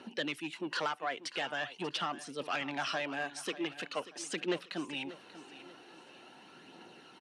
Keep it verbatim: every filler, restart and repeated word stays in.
then if you can collaborate together, your chances of owning a home are significant, significantly